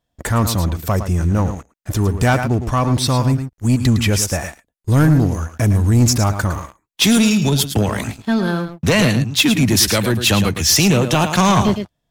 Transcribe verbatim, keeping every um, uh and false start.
counts on to fight the unknown. And through adaptable problem solving, we do just that. Learn more at marines dot com. Judy was boring. Hello. Then Judy discovered Chumba Casino dot com.